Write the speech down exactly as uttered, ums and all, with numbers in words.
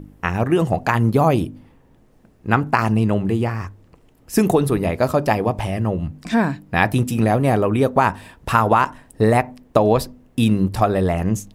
อ่าเรื่องของการย่อยน้ำตาลในนมได้ยากซึ่งคนส่วนใหญ่ก็เข้าใจว่าแพ้นมนะจริงๆแล้วเนี่ยเราเรียกว่าภาวะ lactose intolerance